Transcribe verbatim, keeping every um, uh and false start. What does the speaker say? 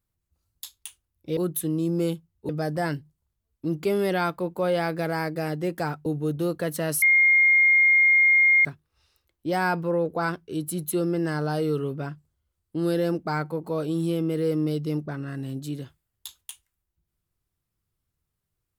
otu n'ime Ibadan, nke nwere akụkọ ya gara aga dịka obodo kachasị ya bụrụkwa etiti omenala Yoruba nwere mkpa akụkọ ihe mere eme dị mkpa na Naịjirịa.